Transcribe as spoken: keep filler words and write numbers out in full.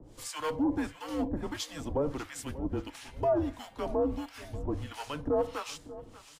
Все работает, но обычно не забываем прописывать вот эту маленькую команду из ванильного Майнкрафта.